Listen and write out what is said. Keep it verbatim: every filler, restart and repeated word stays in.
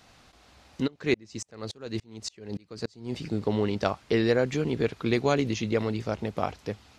Non credo esista una sola definizione di cosa significhi comunità e le ragioni per le quali decidiamo di farne parte.